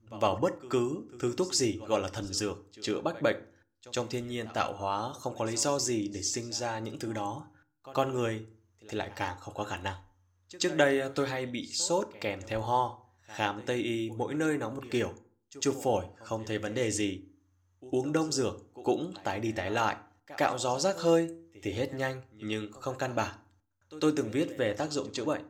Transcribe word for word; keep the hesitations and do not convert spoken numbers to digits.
vào bất cứ thứ thuốc gì gọi là thần dược chữa bách bệnh. Trong thiên nhiên tạo hóa không có lý do gì để sinh ra những thứ đó, con người thì lại càng không có khả năng. Trước đây tôi hay bị sốt kèm theo ho, khám Tây y mỗi nơi nó một kiểu, chụp phổi không thấy vấn đề gì, uống đông dược cũng tái đi tái lại, cạo gió rác hơi thì hết nhanh nhưng không căn bản. Tôi từng viết về tác dụng chữa bệnh